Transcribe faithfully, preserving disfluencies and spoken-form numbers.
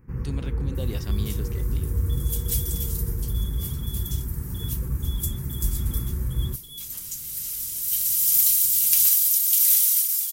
tú me recomendarías a mí de los que has leído?